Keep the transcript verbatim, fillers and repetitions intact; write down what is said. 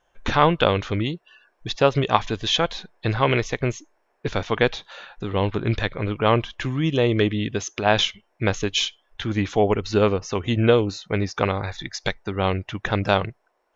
countdown for me, which tells me after the shot in how many seconds, if I forget, the round will impact on the ground, to relay maybe the splash message to the forward observer, so he knows when he's gonna have to expect the round to come down.